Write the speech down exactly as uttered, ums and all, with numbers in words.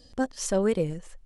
But so it is.